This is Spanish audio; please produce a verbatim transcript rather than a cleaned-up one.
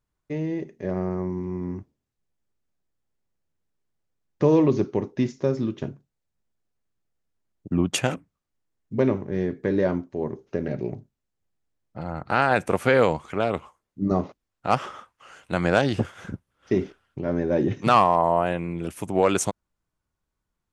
que am, todos los deportistas luchan. Lucha. Bueno, eh, pelean por tenerlo. Ah, ah, el trofeo, claro. No, Ah, la medalla. sí, la medalla. No, en el fútbol son